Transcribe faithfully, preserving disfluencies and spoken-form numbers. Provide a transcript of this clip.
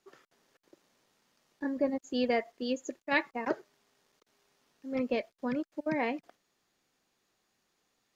I'm going to see that these subtract out. I'm going to get twenty-four a